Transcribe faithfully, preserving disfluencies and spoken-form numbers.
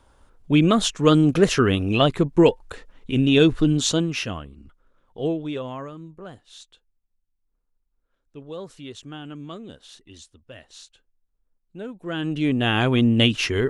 We must run glittering like a brook in the open sunshine, or we are unblessed. The wealthiest man among us is the best. No grandeur now in nature